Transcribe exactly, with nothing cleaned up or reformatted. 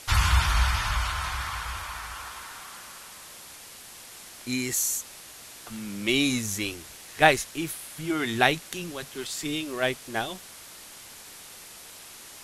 is amazing. Guys, if you're liking what you're seeing right now,